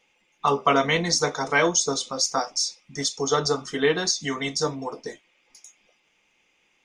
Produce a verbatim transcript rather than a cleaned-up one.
El parament és de carreus desbastats, disposats en fileres i units amb morter.